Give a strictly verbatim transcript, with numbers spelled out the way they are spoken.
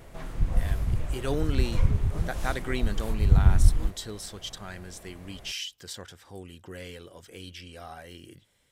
Um, it only that, that agreement only lasts until such time as they reach the sort of holy grail of A G I,